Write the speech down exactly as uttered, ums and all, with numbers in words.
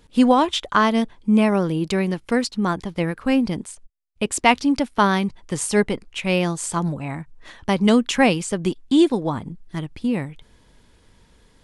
He watched Ida narrowly during the first month of their acquaintance, expecting to find the serpent trail somewhere, but no trace of the evil one had appeared.